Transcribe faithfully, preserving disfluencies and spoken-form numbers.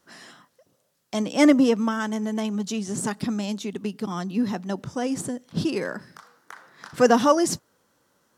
An enemy of mine, in the name of Jesus, I command you to be gone. You have no place here. For the Holy Spirit